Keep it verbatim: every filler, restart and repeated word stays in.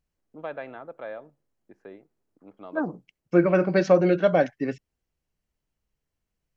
Não vai dar em nada pra ela, isso aí, no final das Não, contas. foi o que eu falei com o pessoal do meu trabalho, que teve